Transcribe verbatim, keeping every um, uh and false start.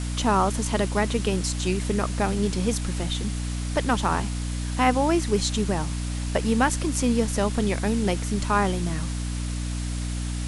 Charles has had a grudge against you for not going into his profession, but not I. I have always wished you well, but you must consider yourself on your own legs entirely now.